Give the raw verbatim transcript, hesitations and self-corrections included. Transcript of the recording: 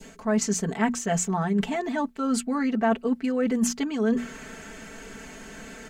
Crisis and Access Line can help those worried about opioid and stimulant